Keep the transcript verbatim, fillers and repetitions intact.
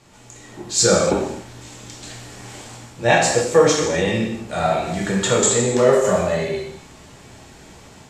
So that's the first way. And um, you can toast anywhere from a